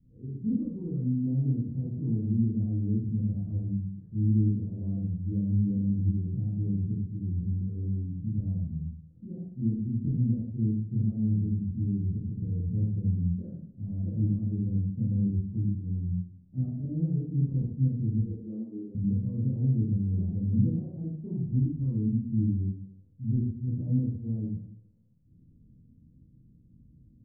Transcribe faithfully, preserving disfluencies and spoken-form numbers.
It seems like we're in a moment of cultural reevaluation about how we treated a lot of young women who were tabloid fixtures in the early two thousands. Yeah. With thinking back to, to not only Britney Spears, but to Paris Hilton, sure. Uh, sure. who underwent similar scrutiny. Uh, and I know that Nicole Smith is a bit younger than, or a bit older than those right. women, but I, I still group her into this, this almost like